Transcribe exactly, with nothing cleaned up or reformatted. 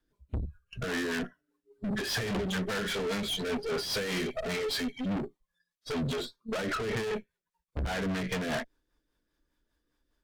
or you're disabled your virtual instrument to save on your C P U. So just right click it, add and make an app.